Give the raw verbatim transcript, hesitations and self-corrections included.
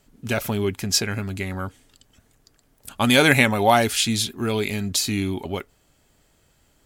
definitely would consider him a gamer. On the other hand, my wife, she's really into what